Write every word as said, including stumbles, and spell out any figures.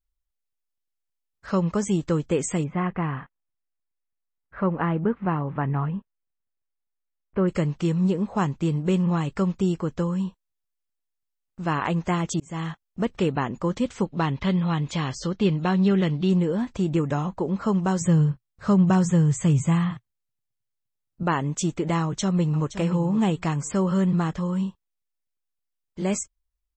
Không có gì tồi tệ xảy ra cả. Không ai bước vào và nói. Tôi cần kiếm những khoản tiền bên ngoài công ty của tôi. Và anh ta chỉ ra, bất kể bạn cố thuyết phục bản thân hoàn trả số tiền bao nhiêu lần đi nữa thì điều đó cũng không bao giờ, không bao giờ xảy ra. Bạn chỉ tự đào cho mình một cái hố ngày càng sâu hơn mà thôi. Les